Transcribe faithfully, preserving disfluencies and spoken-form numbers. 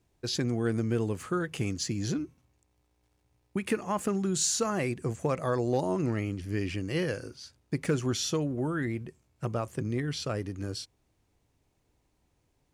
and we're in the middle of hurricane season, we can often lose sight of what our long-range vision is because we're so worried about the nearsightedness.